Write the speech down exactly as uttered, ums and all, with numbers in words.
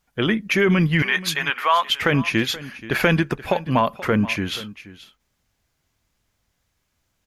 Elite German units in advanced trenches defended the pockmarked trenches.